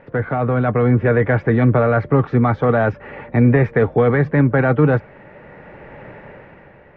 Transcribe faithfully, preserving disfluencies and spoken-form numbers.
Despejado en la provincia de Castellón para las próximas horas de este jueves, temperaturas